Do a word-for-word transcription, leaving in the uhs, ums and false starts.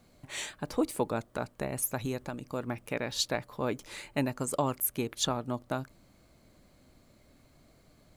Hát hogy fogadtad te ezt a hírt, amikor megkerestek, hogy ennek az arcképcsarnoknak